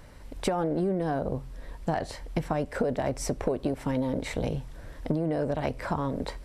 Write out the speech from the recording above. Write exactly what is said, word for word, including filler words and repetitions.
John, you know that if I could, I'd support you financially, and you know that I can't.